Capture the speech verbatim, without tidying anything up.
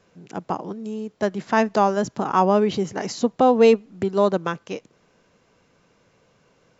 about only thirty five dollars per hour which is like super way below the market